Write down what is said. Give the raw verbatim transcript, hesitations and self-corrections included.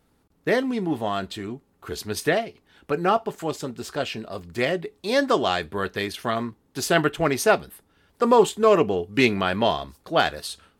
Then we move on to Christmas Day, but not before some discussion of dead and alive birthdays from December twenty-seventh, the most notable being my mom, Gladys,